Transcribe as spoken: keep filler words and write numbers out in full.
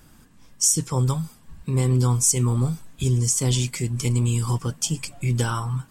Cependant, même dans ces moments, il ne s'agit que d'ennemis robotiques ou d'armes.